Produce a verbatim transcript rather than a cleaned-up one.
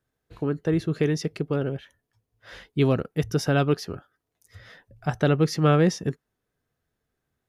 comentarios y sugerencias que puedan haber. Y bueno, esto será la próxima. Hasta la próxima vez.